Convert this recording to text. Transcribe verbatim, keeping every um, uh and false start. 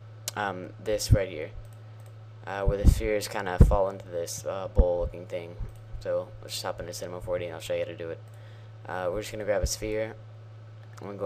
um, this right here, uh, where the spheres kind of fall into this uh, bowl-looking thing. So let's just hop into Cinema four D and I'll show you how to do it. Uh, we're just gonna grab a sphere. I'm gonna go